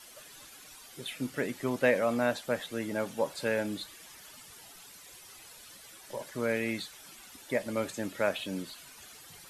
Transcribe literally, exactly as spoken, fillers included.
There's some pretty cool data on there, especially, you know, what terms, what queries get the most impressions.